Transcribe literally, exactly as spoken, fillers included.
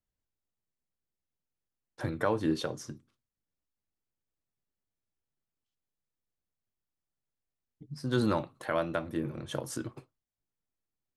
很高级的小吃。是就是那种台湾当地的那种小吃嘛。